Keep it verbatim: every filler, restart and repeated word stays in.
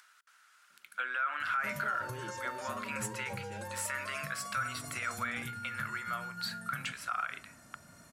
A lone hiker with walking stick descending a stony stairway in a remote countryside.